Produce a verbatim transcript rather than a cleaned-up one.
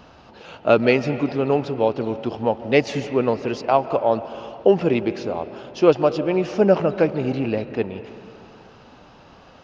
Uh, mense in Koetlanong se water word toegemaak, net soos Oornans, er is elke aand om vir Riebeeck se hart. So as Matshabeni vinnig na kyk na hierdie lekke nie,